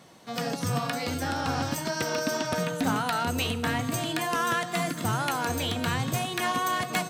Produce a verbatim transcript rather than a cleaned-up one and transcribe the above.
स्वामी मलैनाथ स्वामी मलैनाथ